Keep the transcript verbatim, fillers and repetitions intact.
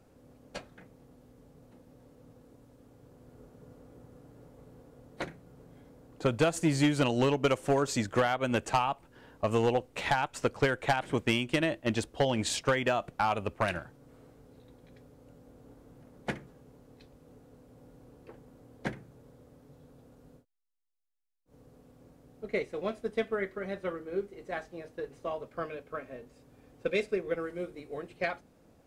So Dusty's using a little bit of force. He's grabbing the top of the little caps, the clear caps with the ink in it, and just pulling straight up out of the printer. Okay, so once the temporary print heads are removed, it's asking us to install the permanent print heads. So basically we're going to remove the orange caps.